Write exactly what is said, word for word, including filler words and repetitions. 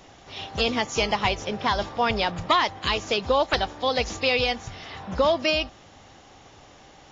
in Hacienda Heights in California. But I say go for the full experience. Go big.